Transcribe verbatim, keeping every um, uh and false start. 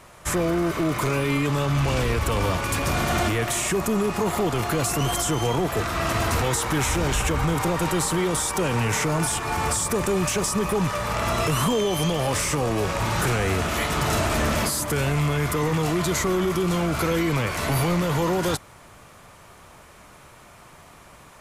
Шоу «Україна має талант». Якщо ти не проходив кастинг цього року, поспішай, щоб не втратити свій останній шанс стати учасником головного шоу країни. Стань найталановитішою людиною України. Винагорода